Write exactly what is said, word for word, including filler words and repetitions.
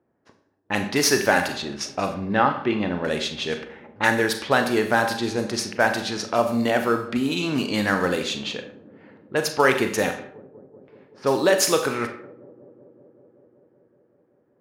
and disadvantages of not being in a relationship, and there's plenty of advantages and disadvantages of never being in a relationship. Let's break it down. So let's look at it